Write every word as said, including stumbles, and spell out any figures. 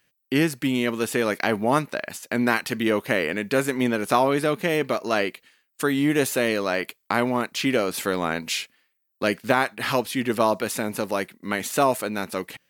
is being able to say, like, I want this, and that to be okay. And it doesn't mean that it's always okay, but, like, for you to say, like, I want Cheetos for lunch, like, that helps you develop a sense of, like, myself, and that's okay.